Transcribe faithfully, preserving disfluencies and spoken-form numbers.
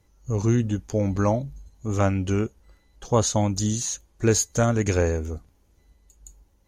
Rue du Pont Blanc, vingt-deux, trois cent dix Plestin-les-Grèves